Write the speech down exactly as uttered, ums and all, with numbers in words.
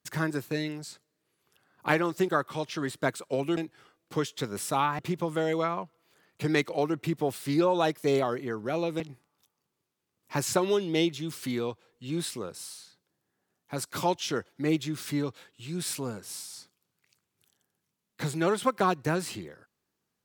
these kinds of things. I don't think our culture respects older pushed to the side people very well, can make older people feel like they are irrelevant. Has someone made you feel useless? Has culture made you feel useless? Because notice what God does here.